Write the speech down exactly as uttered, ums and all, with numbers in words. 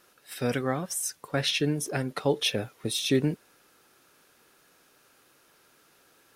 Photographs, Questions and Culture with student